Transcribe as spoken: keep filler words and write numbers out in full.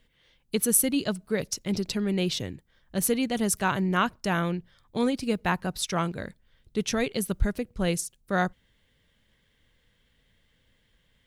It's a city of grit and determination, a city that has gotten knocked down only to get back up stronger. Detroit is the perfect place for our